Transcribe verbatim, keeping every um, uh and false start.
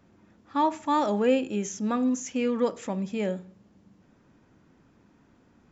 how far away is Monk's Hill Road from here